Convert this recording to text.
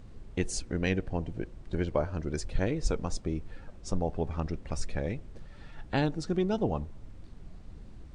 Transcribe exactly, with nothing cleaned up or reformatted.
its remainder upon divi division by one hundred is k, so it must be some multiple of one hundred plus k. And there's going to be another one.